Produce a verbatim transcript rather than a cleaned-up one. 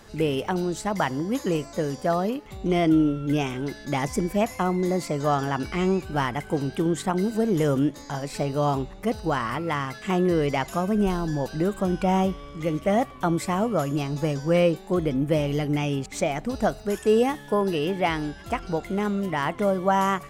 Bị ông Sáu Bảnh quyết liệt từ chối nên Nhạn đã xin phép ông lên Sài Gòn làm ăn và đã cùng chung sống với Lượm ở Sài Gòn. Kết quả là hai người đã có với nhau một đứa con trai. Gần Tết, ông Sáu gọi Nhạn về quê. Cô định về lần này sẽ thú thật với tía. Cô nghĩ rằng chắc một năm đã trôi qua,